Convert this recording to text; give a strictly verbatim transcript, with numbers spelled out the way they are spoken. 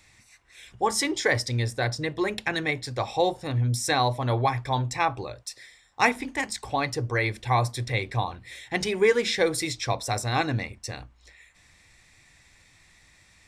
What's interesting is that Niblink animated the whole film himself on a Wacom tablet. I think that's quite a brave task to take on, and he really shows his chops as an animator.